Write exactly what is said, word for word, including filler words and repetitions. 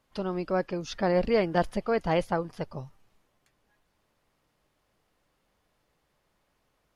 autonomikoak Euskal Herria indartzeko eta ez ahultzeko.